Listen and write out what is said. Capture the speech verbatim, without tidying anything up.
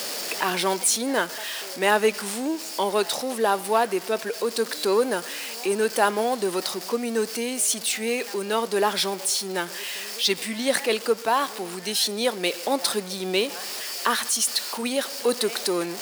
argentine, mais avec vous, on retrouve la voix des peuples autochtones et notamment de votre communauté située au nord de l'Argentine. J'ai pu lire quelque part pour vous définir, mais entre guillemets, artiste queer autochtone.